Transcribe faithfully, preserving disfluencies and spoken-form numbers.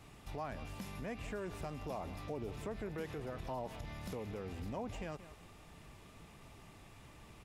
Clients, make sure it's unplugged or the circuit breakers are off so there's no chance